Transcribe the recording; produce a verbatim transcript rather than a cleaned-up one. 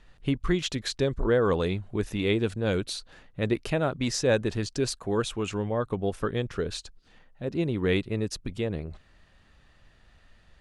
He preached extemporarily, with the aid of notes, and it cannot be said that his discourse was remarkable for interest, at any rate in its beginning.